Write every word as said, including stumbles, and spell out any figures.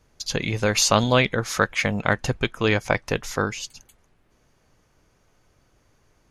to either sunlight or friction are typically affected first.